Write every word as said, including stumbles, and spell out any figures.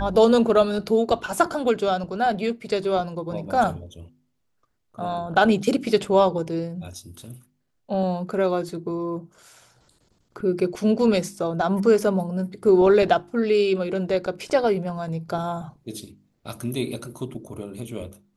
아, 너는 그러면 도우가 바삭한 걸 좋아하는구나. 뉴욕 피자 좋아하는 거 어, 맞아, 보니까. 맞아. 그런 거. 어, 나는 이태리 피자 좋아하거든. 아, 진짜? 어, 그래가지고 그게 궁금했어. 남부에서 먹는 피- 그 원래 나폴리 뭐 이런 데가 피자가 유명하니까. 그치? 아, 근데 약간 그것도 고려를 해줘야 돼.